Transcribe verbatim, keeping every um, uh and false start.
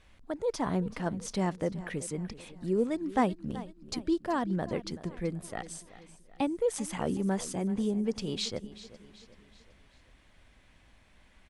When the time comes to have them christened, you will invite me to be godmother to the princess. And this is how you must send the invitation.